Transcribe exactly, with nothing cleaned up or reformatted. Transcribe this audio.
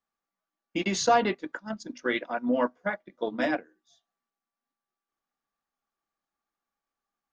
He decided to concentrate on more practical matters.